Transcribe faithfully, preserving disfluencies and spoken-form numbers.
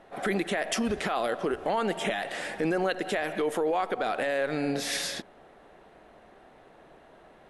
Bring the cat to the collar, put it on the cat, and then let the cat go for a walkabout. And